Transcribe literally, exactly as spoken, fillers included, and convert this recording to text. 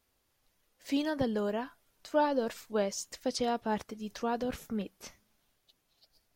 Fino ad allora, Troadorf West faceva parte di Troadorf Midt.